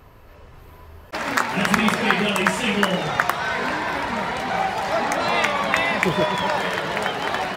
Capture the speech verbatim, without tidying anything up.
Anthony Spinelli single.